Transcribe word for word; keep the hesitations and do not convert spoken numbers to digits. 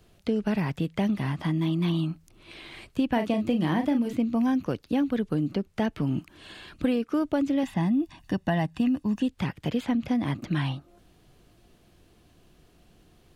Tuh berarti tangga dan lain-lain. Di bagian tengah ada musim pengangkut yang berbentuk tabung. Berikut penjelasan Kepala Tim Ugi Tak dari Samtan Atmain.